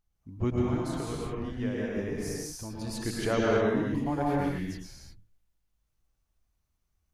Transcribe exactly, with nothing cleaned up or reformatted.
Baudouin se replie à Édesse, tandis que Jaouaoui prend la fuite.